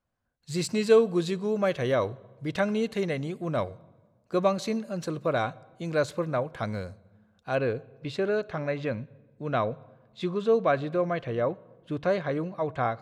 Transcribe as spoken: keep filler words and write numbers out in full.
जिस्निजौ गुजिगु मायथाइयाव बिथांनि थैनायनि उनाव, गोबांसिन ओनसोलफोरा इंराजफोरनाव थाङो आरो बिसोरो थांनायजों उनाव जिगुजौ बाजिद' मायथाइयाव जुथाइ हायुं आवथा